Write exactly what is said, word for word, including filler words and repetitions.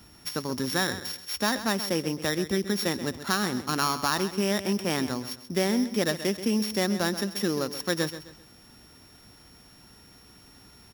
Dessert. Start by saving thirty-three percent with Prime on all body care and candles. Then get a fifteen stem bunch of tulips for just